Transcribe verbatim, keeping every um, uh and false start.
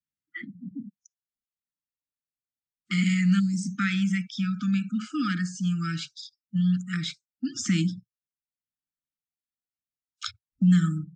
É, não, esse país aqui eu tomei por fora, assim, eu acho que, hum, acho, não sei, não.